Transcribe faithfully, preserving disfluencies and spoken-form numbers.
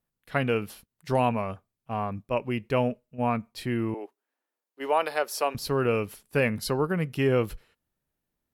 kind of drama, um, but we don't want to, we want to have some sort of thing. So we're going to give